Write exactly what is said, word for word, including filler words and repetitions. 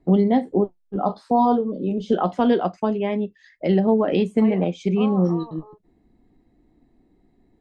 والناس والاطفال، مش الاطفال الاطفال يعني، اللي هو ايه سن ايوه. اه العشرين اه وال... اه